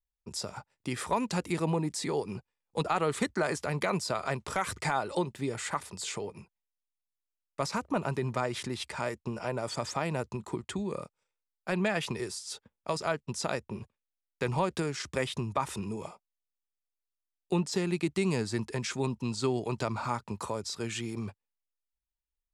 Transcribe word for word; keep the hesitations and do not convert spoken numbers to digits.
Die Front hat ihre Munition. Und Adolf Hitler ist ein Ganzer, ein Prachtkerl, und wir schaffen's schon. Was hat man an den Weichlichkeiten einer verfeinerten Kultur? Ein Märchen ist's, aus alten Zeiten. Denn heute sprechen Waffen nur. Unzählige Dinge sind entschwunden so unterm Hakenkreuz-Regime.